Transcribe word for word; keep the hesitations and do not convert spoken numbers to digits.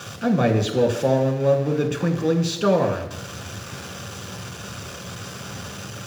I might as well fall in love with a twinkling star.